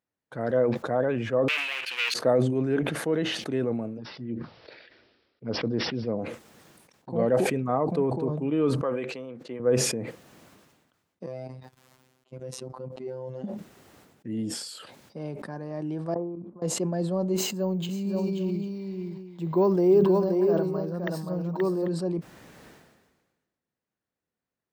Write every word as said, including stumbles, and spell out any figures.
Cara, o cara joga muito, velho. Os caras, os goleiros que foram estrela, mano, nesse, nessa decisão. Agora, Concor- afinal, tô, tô Concordo. curioso pra ver quem, quem vai ser. É, quem vai ser o campeão, né? Isso. É, cara, e ali vai, vai ser mais uma decisão de, de, de goleiros, né, cara? Mais uma decisão de goleiros ali.